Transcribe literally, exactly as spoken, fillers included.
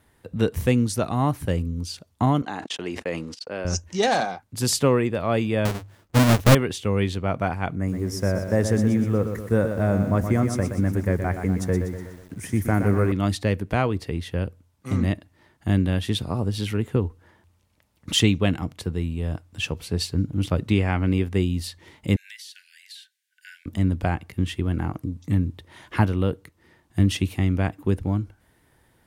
that things that are things aren't actually things. Uh, yeah. It's a story that I... Uh, one of my favourite stories about that happening is uh, there's a new look that um, my fiancée can never go back into. She found a really nice David Bowie T-shirt mm. in it, and uh, she's like, oh, this is really cool. She went up to the uh, the shop assistant and was like, do you have any of these in this size um, in the back? And she went out and, and had a look, and she came back with one.